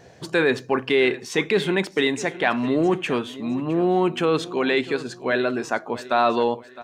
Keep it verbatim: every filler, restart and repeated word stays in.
Ustedes, porque sé que es una experiencia que a muchos, muchos colegios, escuelas les ha costado